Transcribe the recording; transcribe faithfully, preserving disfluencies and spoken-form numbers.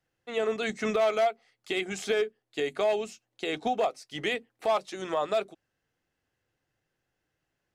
yanında hükümdarlar Keyhüsrev, Keykavus, Keykubat gibi Farsça ünvanlar kullanılıyor.